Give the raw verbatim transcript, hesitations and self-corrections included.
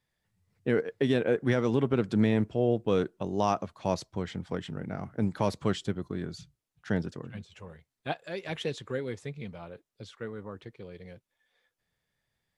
You know, again, we have a little bit of demand pull, but a lot of cost push inflation right now. And cost push typically is transitory. Transitory. That, actually, that's a great way of thinking about it. That's a great way of articulating it.